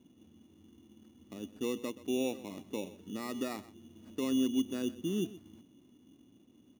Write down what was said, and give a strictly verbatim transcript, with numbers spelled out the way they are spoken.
А чё так плохо-то? Надо что-нибудь найти?